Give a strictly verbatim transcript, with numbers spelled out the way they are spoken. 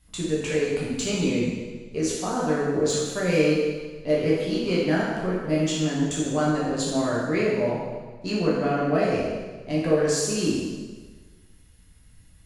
to the trade continued, his father was afraid that if he did not put Benjamin to one that was more agreeable, he would run away and go to sea.